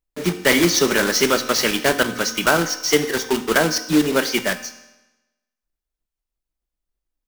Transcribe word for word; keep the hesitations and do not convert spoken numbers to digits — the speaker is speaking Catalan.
Tip tallers sobre la seva especialitat en festivals, centres culturals i universitats.